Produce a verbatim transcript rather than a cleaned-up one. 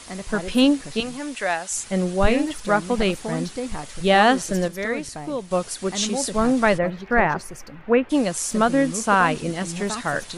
and her pink gingham dress and white ruffled apron, yes, and the very school books which she swung by their strap, waking a smothered sigh in Esther's heart.